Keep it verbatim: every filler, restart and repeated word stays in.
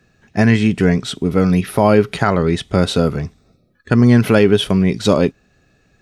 energy drinks with only five calories per serving, coming in flavours from the exotic